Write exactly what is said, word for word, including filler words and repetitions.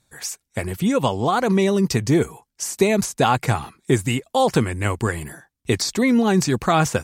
And if you have a lot of mailing to do, Stamps dot com is the ultimate no-brainer. It streamlines your process